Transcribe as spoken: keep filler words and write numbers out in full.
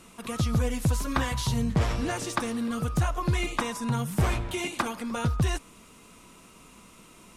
I got you ready for some action. Now she's standing over top of me, dancing all freaky, talking about this.